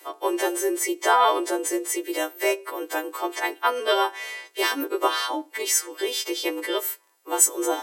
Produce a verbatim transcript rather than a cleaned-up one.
und dann sind sie da und dann sind sie wieder weg und dann kommt ein anderer. Wir haben überhaupt nicht so richtig im Griff, was unser